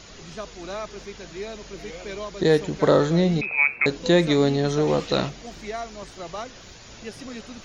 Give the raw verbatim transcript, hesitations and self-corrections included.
Пять упражнений. Оттягивание живота.